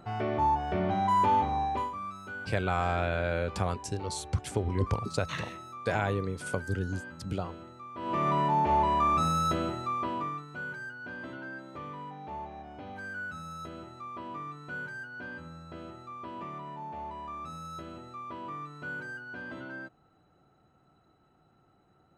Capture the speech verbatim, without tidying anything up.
hela Tarantinos portfolio på något sätt då. Det är ju min favorit bland.